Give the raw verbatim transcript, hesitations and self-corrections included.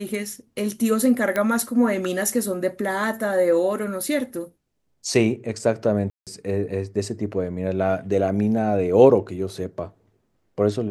Rodríguez, el tío se encarga más como de minas que son de plata, de oro, ¿no es cierto? Sí, exactamente. Es, es- es de ese tipo de mina, la, de la mina de oro que yo sepa. Por eso